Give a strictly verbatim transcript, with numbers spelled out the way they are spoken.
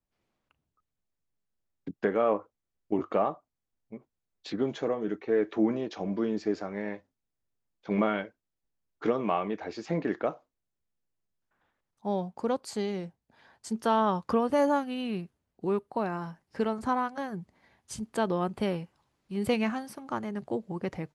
그때가 올까? 응? 지금처럼 이렇게 돈이 전부인 세상에 정말 그런 마음이 다시 생길까? 어, 그렇지. 진짜 그런 세상이 올 거야. 그런 사랑은 진짜 너한테 인생의 한순간에는 꼭 오게 될